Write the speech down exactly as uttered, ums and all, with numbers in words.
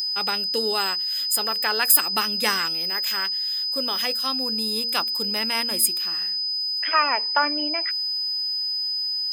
บางตัวสำหรับการรักษาบางอย่างเนี่ยนะคะคุณหมอให้ข้อมูลนี้กับคุณแม่ๆหน่อยสิคะค่ะตอนนี้นะคะ